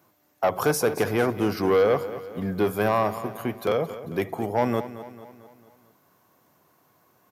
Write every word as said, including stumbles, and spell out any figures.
Après sa carrière de joueur, il devient recruteur, découvrant notamment